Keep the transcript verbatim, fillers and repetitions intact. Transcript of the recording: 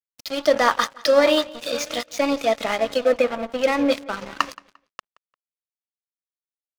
costituito da attori di estrazione teatrale che godevano di grande fama.